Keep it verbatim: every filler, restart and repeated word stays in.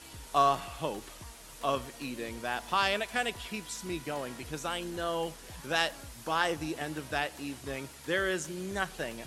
a hope of eating that pie, and it kind of keeps me going because I know that by the end of that evening, there is nothing